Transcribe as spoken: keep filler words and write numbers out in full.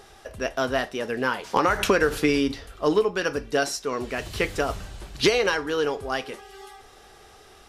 of that the other night. On our Twitter feed, a little bit of a dust storm got kicked up. Jay and I really don't like it.